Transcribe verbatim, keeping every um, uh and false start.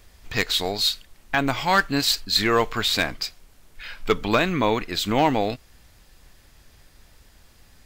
pixels and the hardness zero percent. The blend mode is normal